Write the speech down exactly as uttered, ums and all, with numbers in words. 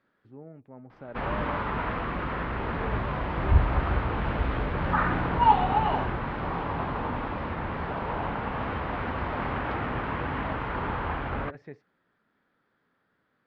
Presunto, uma mussarela.